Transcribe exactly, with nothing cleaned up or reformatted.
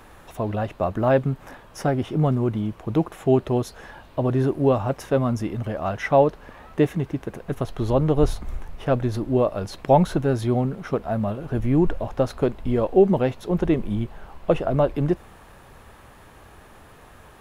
vergleichbar bleiben, zeige ich immer nur die Produktfotos, aber diese Uhr hat, wenn man sie in real schaut, definitiv etwas Besonderes. Ich habe diese Uhr als Bronze-Version schon einmal reviewed, auch das könnt ihr oben rechts unter dem i euch einmal im Detail